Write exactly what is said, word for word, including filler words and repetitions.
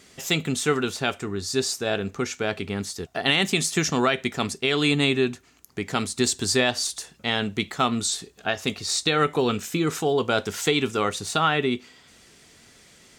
I think conservatives have to resist that and push back against it. An anti-institutional right becomes alienated, becomes dispossessed, and becomes, I think, hysterical and fearful about the fate of our society.